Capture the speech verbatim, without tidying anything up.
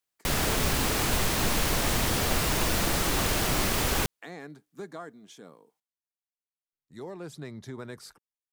and The Garden Show. You're listening to an exclusive